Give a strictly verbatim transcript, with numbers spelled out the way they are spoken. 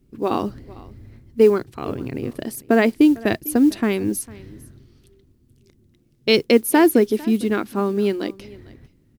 well, they weren't following any of this. But I think that sometimes it, it says, like, if you do not follow me and, like,